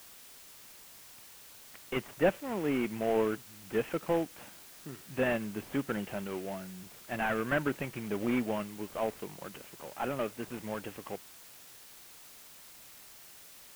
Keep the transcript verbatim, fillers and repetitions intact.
It's definitely more difficult hmm. than the Super Nintendo ones, and I remember thinking the Wii one was also more difficult. I don't know if this is more difficult